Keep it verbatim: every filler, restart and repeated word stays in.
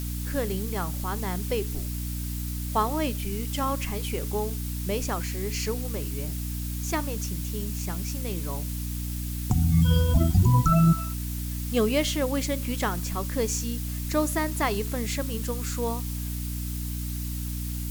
克林两华男被捕。环卫局招铲雪工，每小时十五美元。下面请听详细内容。纽约市卫生局长乔克西周三在一份声明中说，